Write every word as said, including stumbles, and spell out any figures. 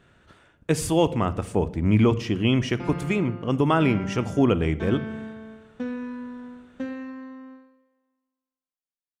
עשרות מעטפות עם מילות שירים שכותבים רנדומליים שלחו ללייבל,